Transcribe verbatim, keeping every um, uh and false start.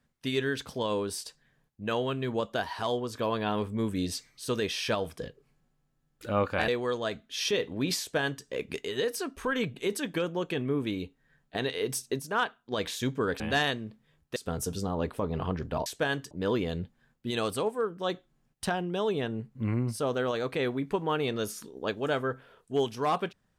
theaters closed. No one knew what the hell was going on with movies, so they shelved it. Okay. And they were like, shit, we spent... It's a pretty... It's a good-looking movie, and it's it's not, like, super expensive. Then, expensive. It's not, like, fucking one hundred dollars. Spent a million, but, you know, it's over, like, ten million. Mm-hmm. So they're like, okay, we put money in this, like, whatever. We'll drop it.